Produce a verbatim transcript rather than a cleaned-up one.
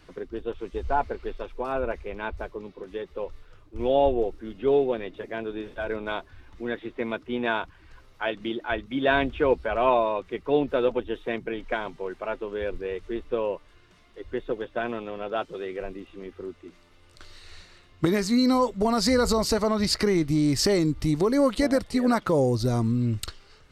per questa società, per questa squadra che è nata con un progetto nuovo, più giovane, cercando di dare una, una sistematina al, bil, al bilancio, però che conta dopo c'è sempre il campo, il prato verde, e questo, e questo quest'anno non ha dato dei grandissimi frutti. Benesino, buonasera, sono Stefano Discreti. Senti, volevo chiederti buonasera. una cosa.